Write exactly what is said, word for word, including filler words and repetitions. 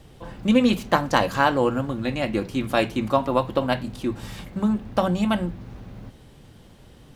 นี่ไม่มีตังค์จ่ายค่าโลนนะมึงแล้วเนี่ยเดี๋ยวทีมไฟทีมกล้องไปว่ากูต้องนัดอีกคิวมึงตอนนี้มัน